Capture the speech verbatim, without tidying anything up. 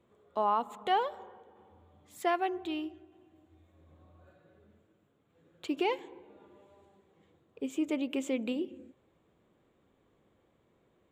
after seventy. ठीक है, इसी तरीके से डी।